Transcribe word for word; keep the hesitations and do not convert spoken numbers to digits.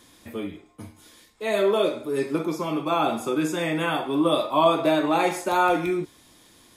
for you. Yeah, look, look what's on the bottom. So this ain't out, but look, all that lifestyle you